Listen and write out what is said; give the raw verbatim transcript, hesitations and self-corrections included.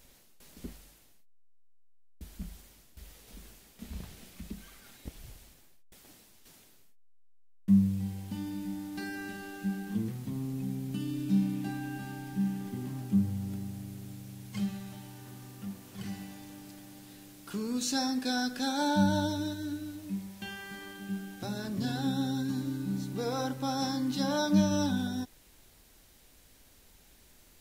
Kusangkakan panas berpanjangan.